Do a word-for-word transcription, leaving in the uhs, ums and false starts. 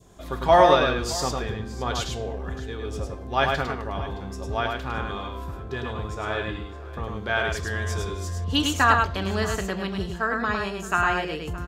For Carla, it was something much more. It was a lifetime of problems, a lifetime of dental anxiety from bad experiences. He stopped and listened, and when he heard my anxiety,